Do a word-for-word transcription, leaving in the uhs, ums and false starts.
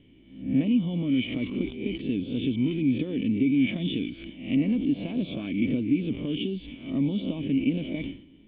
Many homeowners try quick fixes such as moving dirt and digging trenches, and end up dissatisfied because these approaches are most often ineffective.